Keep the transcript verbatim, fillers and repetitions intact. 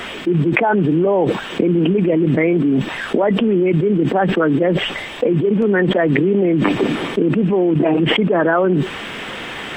it becomes law and is legally binding. What we had in the past was just a gentleman's agreement. People would sit around